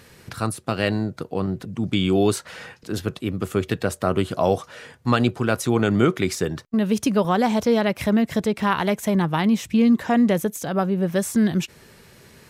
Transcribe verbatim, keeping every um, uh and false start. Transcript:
transparent und dubios. Es wird eben befürchtet, dass dadurch auch Manipulationen möglich sind. Eine wichtige Rolle hätte ja der Kreml-Kritiker Alexei Nawalny spielen können. Der sitzt aber, wie wir wissen, im